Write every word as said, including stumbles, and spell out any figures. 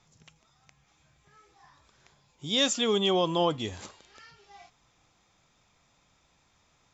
есть ли у него ноги